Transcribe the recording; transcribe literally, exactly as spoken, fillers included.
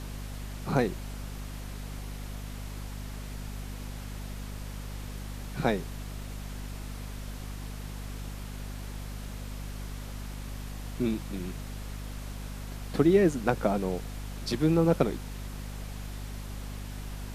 はい。はい。うんうん。とりあえず、なんかあの、自分の中の